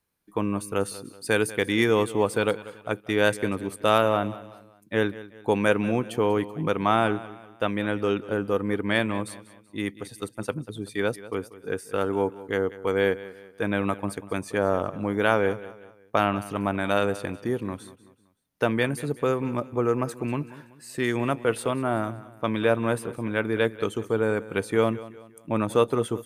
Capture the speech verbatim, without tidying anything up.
con nuestros seres queridos o hacer actividades que nos gustaban, el comer mucho y comer mal, también el, dol- el dormir menos. Y pues estos pensamientos suicidas pues es algo que puede tener una consecuencia muy grave para nuestra manera de sentirnos. También esto se puede ma- volver más común si una persona familiar nuestra, familiar directo, sufre de depresión o nosotros